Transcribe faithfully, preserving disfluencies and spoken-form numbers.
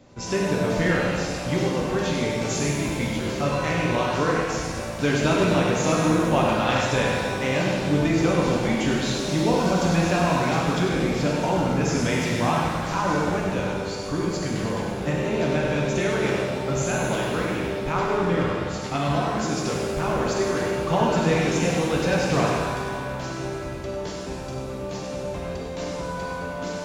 Distinctive appearance. You will appreciate the safety features of anti-lock brakes. There's nothing like a sunroof on a nice day. And with these notable features, you won't want to miss out on the opportunity to own this amazing ride. Power windows, cruise control, an A M F M stereo, a satellite radio, power mirrors, an alarm system, power steering. Call today to schedule a test drive.